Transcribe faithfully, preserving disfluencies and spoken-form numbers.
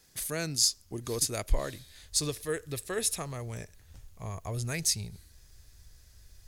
friends would go to that party. So the, fir- the first time I went, uh, I was nineteen.